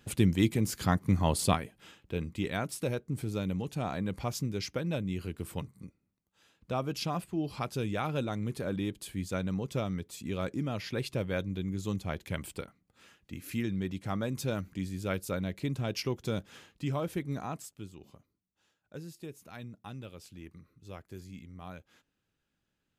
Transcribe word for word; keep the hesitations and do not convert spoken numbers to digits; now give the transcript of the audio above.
auf dem Weg ins Krankenhaus sei, denn die Ärzte hätten für seine Mutter eine passende Spenderniere gefunden. David Schafbuch hatte jahrelang miterlebt, wie seine Mutter mit ihrer immer schlechter werdenden Gesundheit kämpfte. Die vielen Medikamente, die sie seit seiner Kindheit schluckte, die häufigen Arztbesuche. Es ist jetzt ein anderes Leben, sagte sie ihm mal.